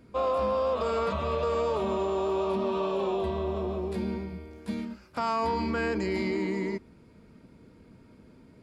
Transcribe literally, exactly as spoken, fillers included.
How many